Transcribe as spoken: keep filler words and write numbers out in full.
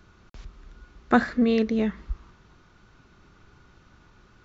похмелье